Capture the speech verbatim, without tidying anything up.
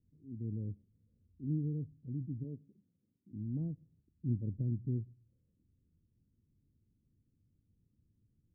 de los líderes políticos más importantes